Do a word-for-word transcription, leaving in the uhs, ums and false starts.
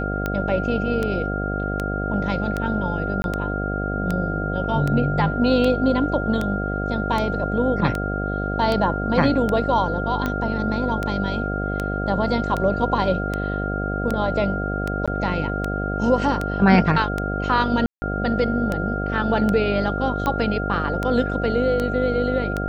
ยังไปที่ที่คนไทยค่อนข้างน้อยด้วยมั้งคะอืมแล้วก็มีแต่มีมีน้ำตกหนึ่งยังไปไปกับลูกอ่ะไปแบบไม่ได้ดูไว้ก่อนแล้วก็อ่ะไปมันไหมลองไปไหมแต่พอจันขับรถเข้าไปคุณออยจันตกใจอ่ะเพราะว่าทางทางมันมันเป็นเหมือนทางวันเวย์แล้วก็เข้าไปในป่าแล้วก็ลึกเข้าไปเรื่อยๆเรื่อย